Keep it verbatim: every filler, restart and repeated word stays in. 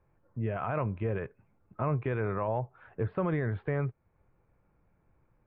Yeah, I don't get it. I don't get it at all. If somebody understands